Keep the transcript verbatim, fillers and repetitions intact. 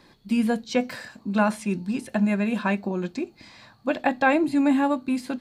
These are check glass seed beads and they are very high quality. But at times you may have a piece or